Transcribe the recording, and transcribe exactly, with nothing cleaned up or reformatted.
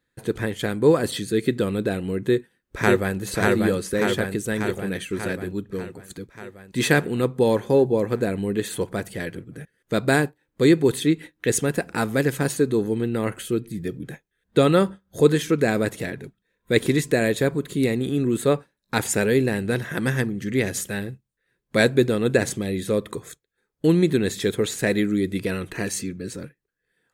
پنجشنبه و از چیزایی که دانا در مورد پرونده ساعت یازده شب که زنگ خونش رو زده بود به اون گفته بود. دیشب اونا بارها و بارها در موردش صحبت کرده بودن و بعد با یه بطری قسمت اول فصل دوم نارکس رو دیده بودن. دانا خودش رو دعوت کرده بود و کریس در عجب بود که یعنی این روزها افسرهای لندن همه همینجوری هستن. باید به دانا دستمریزاد گفت. اون میدونست چطور سری روی دیگران تاثیر بذاره.